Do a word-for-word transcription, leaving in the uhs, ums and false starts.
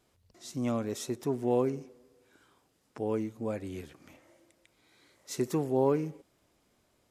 Signore, se tu vuoi, puoi guarirmi. Se tu vuoi,